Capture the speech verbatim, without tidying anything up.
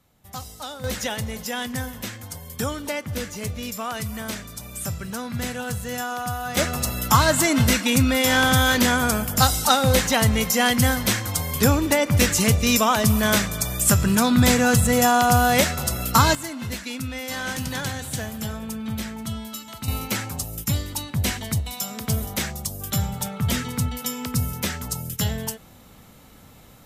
ओ जाने जाना ढूंढे तुझे दीवाना, सपनों में रोज आए आ जिंदगी में आना। ओ ओ जाने जाना ढूंढे तुझे दीवाना, सपनों में रोज आए आ जिंदगी में आना सनम।